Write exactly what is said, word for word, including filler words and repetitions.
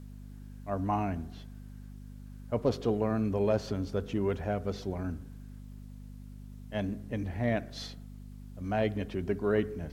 our minds. Help us to learn the lessons that you would have us learn and enhance the magnitude, the greatness